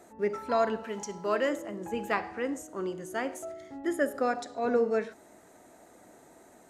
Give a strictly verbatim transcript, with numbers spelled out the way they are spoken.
with floral printed borders and zigzag prints on either sides. This has got all over